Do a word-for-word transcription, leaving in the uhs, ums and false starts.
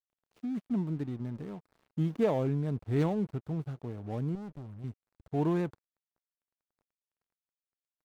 키우시는 분들이 있는데요. 이게 얼면 대형 교통사고의 원인이 되니 도로에